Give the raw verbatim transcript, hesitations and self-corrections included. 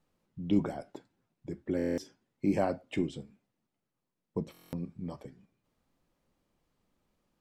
Dugat, the place he had chosen, but found nothing.